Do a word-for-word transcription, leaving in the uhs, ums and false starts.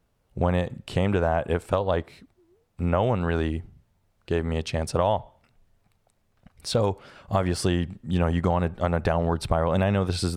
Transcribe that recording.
when it came to that, it felt like no one really gave me a chance at all. So obviously, you know, you go on a, on a downward spiral. And I know this is